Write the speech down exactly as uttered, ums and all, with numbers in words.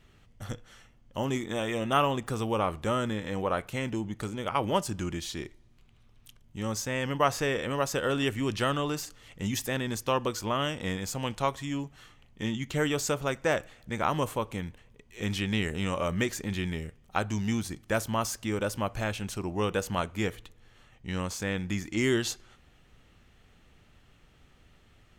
only, you know, not only because of what I've done and, and what I can do, because nigga, I want to do this shit. You know what I'm saying? Remember I said, remember I said earlier, if you a journalist and you standing in the Starbucks line and, and someone talk to you and you carry yourself like that, nigga, I'm a fucking engineer, you know, a mix engineer. I do music. That's my skill. That's my passion to the world. That's my gift. You know what I'm saying? These ears,